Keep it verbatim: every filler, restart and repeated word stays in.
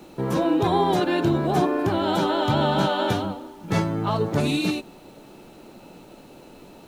Amore do boca, alpino.